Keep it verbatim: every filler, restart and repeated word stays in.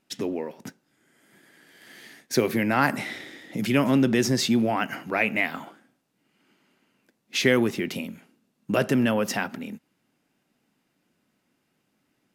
the world. So if you're not, if you don't own the business you want right now, share with your team. Let them know what's happening.